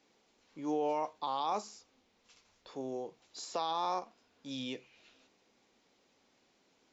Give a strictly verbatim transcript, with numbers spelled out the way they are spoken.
your ass to 撒野